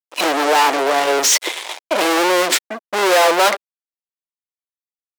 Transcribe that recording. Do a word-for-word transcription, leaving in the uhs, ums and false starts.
in a lot of ways. And if we are lucky